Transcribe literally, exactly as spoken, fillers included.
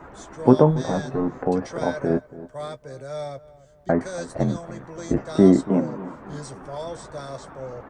Pudong Pasul Post Office I think is still in. Is a false gospel.